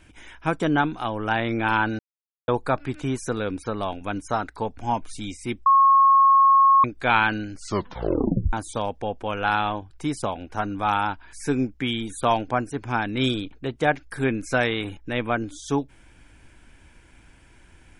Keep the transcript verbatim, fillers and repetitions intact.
เฮาจะนําเอารายงานเกี่ยวกับพิธีเฉลิมฉลองวันชาติครบรอบสี่สิบการสถาสปปลาวที่สองธันวาซึ่งปีสองพันสิบห้านี้ได้จัดขึ้นใส่ในวันศุกร์